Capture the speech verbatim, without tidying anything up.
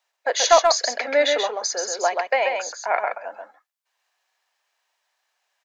but shops and commercial offices like banks are open.